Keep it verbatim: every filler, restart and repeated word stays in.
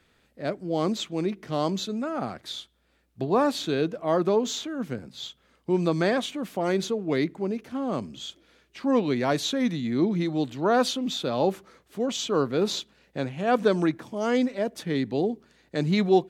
at once when he comes and knocks. Blessed are those servants whom the master finds awake when he comes. Truly, I say to you, he will dress himself for service and have them recline at table, and he will